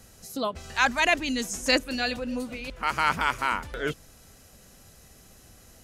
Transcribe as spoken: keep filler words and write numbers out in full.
flop. I'd rather be in a successful Nollywood movie. Ha ha ha ha.